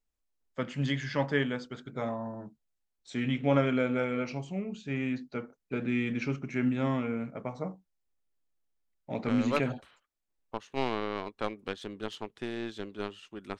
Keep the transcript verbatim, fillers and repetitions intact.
Enfin, tu me dis que tu chantais, là, c'est parce que t'as un... C'est uniquement la, la, la, la chanson ou c'est t'as, t'as des, des choses que tu aimes bien euh, à part ça, en termes Euh, ouais, fran- musical? franchement, euh, en termes, bah, j'aime bien chanter, j'aime bien jouer de